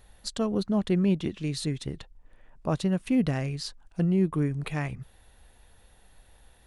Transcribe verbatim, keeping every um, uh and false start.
The stall was not immediately suited, but in a few days a new groom came.